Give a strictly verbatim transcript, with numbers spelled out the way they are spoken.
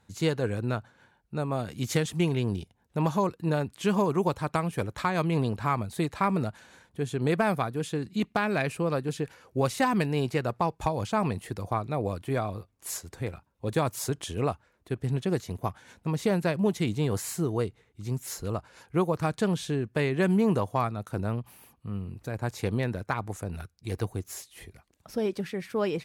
界的人呢，那么以前是命令你，那么后呢之后如果他当选了，他要命令他们，所以他们呢就是没办法，就是一般来说呢，就是我下面那一届的跑跑我上面去的话，那我就要辞退了，我就要辞职了，就变成这个情况。那么现在目前已经有四位已经辞了，如果他正式被任命的话呢，可能嗯，在他前面的大部分呢也都会辞去的。所以就是说也